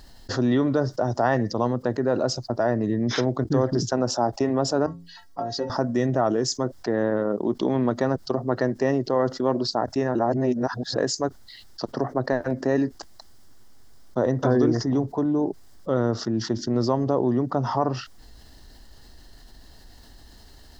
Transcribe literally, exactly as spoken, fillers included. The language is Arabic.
في اليوم ده هت- هتعاني، طالما انت كده للاسف هتعاني، لان انت ممكن تقعد تستنى ساعتين مثلا علشان حد ينده على اسمك، آه، وتقوم من مكانك تروح مكان تاني تقعد فيه برضه ساعتين على عدم ينحوا اسمك، فتروح مكان تالت. فانت ايوه. فضلت اليوم كله آه، في ال- في في النظام ده، واليوم كان حر.